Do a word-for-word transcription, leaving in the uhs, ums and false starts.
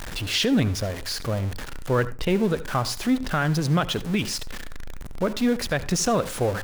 "Fifty shillings!" I exclaimed. "For a table that costs three times as much at least. What do you expect to sell it for?"